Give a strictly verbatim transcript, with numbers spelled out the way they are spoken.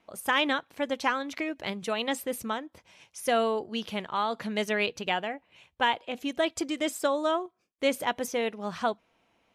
Sign up for the challenge group and join us this month so we can all commiserate together. But if you'd like to do this solo, this episode will help